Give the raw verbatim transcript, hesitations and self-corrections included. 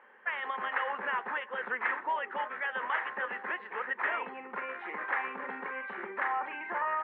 I'm on my nose now, quick, let's review. Cool and Kobe, grab the mic and tell these bitches what to do. Banging bitches, banging bitches, all these hoes.